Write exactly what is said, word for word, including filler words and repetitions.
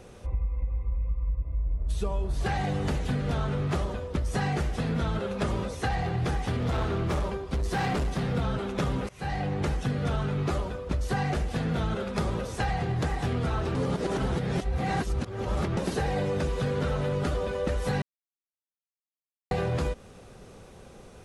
So say Geronimo, say Geronimo, say Geronimo, say Geronimo, say Geronimo, say Geronimo, say Geronimo, yes, say Geronimo, say.